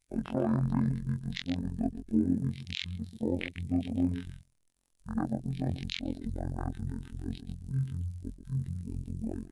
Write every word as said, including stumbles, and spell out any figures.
I try and raise people swimming that the qualities of the seed of frost and desolation. He never presents himself to my imagination as the region of beauty and delight.